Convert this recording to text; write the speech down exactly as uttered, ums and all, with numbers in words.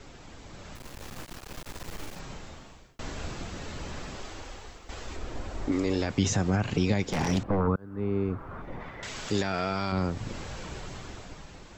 La pizza más rica que hay, po, weón. La...